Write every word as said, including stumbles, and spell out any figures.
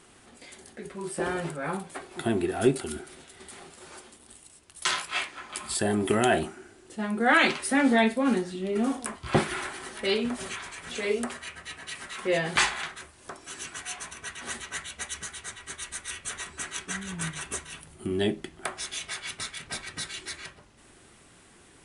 Big pull sound well. Can't even get it open. Sam Gray. Sam Gray. Sam Gray's won, isn't she not? He? She? Yeah. Mm. Nope.